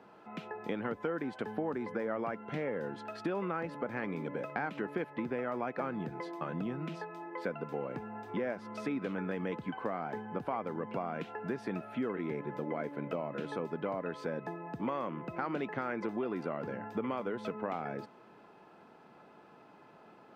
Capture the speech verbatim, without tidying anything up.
In her thirties to forties, they are like pears, still nice but hanging a bit. After fifty, they are like onions. Onions? Said the boy. Yes, see them and they make you cry. The father replied. This infuriated the wife and daughter, so the daughter said, Mom, how many kinds of willies are there? The mother, surprised,